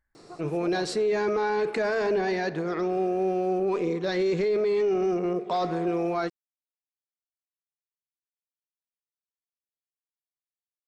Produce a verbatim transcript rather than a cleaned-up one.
نسي ما كان يدعو إليه من قبل